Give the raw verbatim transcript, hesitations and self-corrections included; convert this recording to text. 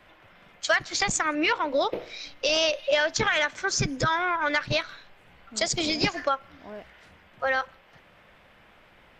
Tu vois, tout ça c'est un mur en gros. Et, et la voiture elle a foncé dedans en arrière. Tu okay. sais ce que je veux dire ou pas? Ouais. Voilà.